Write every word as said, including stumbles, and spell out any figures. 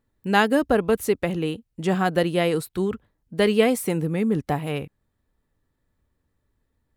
ناگا پربت سے پہلے جہاں دریائے استور دریائے سندھ میں ملتا ہے ۔